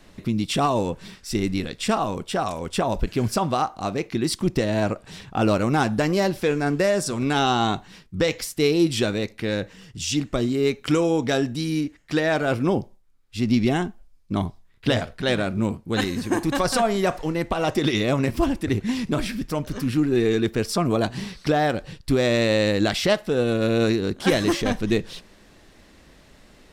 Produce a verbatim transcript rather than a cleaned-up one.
Quindi ciao, c'est dire ciao, ciao, ciao, perché on s'en va avec le scooter. Allora, on a Daniel Fernandez, on a backstage avec euh, Gilles Payet, Claude Galdi, Claire Arnaud. J'ai dit bien? Non. Claire, Claire Arnaud. Oui, de toute façon, il y a, on n'est pas à la télé, hein, on n'est pas à la télé. Non, je me trompe toujours les, les personnes. Voilà. Claire, tu es la chef. Euh, qui est le chef de...